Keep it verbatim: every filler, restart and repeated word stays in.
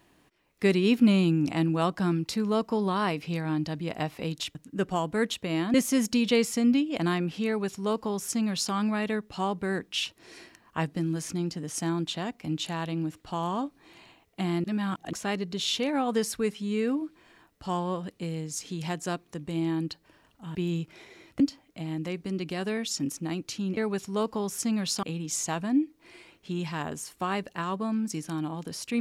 Good evening and welcome to Local Live here on W F H, the Paul Birch Band. This is D J Cindy and I'm here with local singer-songwriter Paul Birch. I've been listening to the sound check and chatting with Paul, and I'm excited to share all this with you. Paul is, he heads up the band uh, B, and they've been together since nineteen here with local singer-songwriter eighty-seven. He has five albums. He's on all the streaming